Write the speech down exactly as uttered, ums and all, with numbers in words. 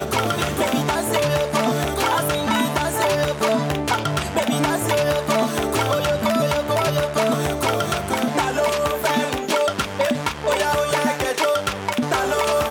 Baby, dance it loco, cause me dance it loco. Baby, dance it loco, go loco, loco, loco, loco. Talo fẹ́ jó, eh, oya oya kẹjọ. Talo